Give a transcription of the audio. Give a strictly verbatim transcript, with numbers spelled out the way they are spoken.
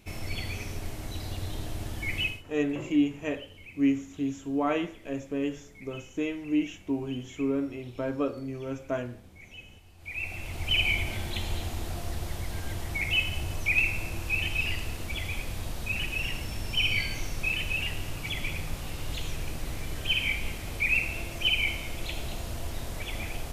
and he had with his wife expressed the same wish to his children in private numerous time